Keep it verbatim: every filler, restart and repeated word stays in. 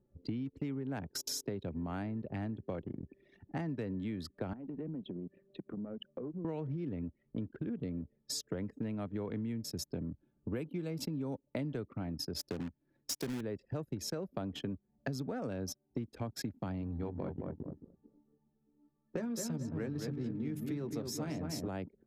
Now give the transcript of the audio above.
deeply relaxed state of mind and body, and then use guided imagery to promote overall healing, including strengthening of your immune system, regulating your endocrine system, stimulate healthy cell function, as well as detoxifying your body. There are some relatively new fields of science like